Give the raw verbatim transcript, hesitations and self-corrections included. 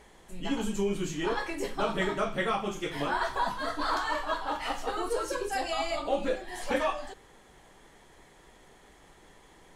이게 무슨 좋은 소식이에요? 아, 그죠? 난, 배, 난 배가 아파 죽겠구만. 좋은 소식이잖아요. 어, 배, 배가